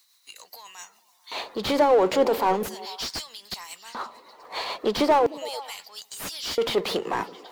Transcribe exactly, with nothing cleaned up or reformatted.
有过吗？你知道我住的房子是旧民宅吗？你知道我没有买过一件奢侈品吗？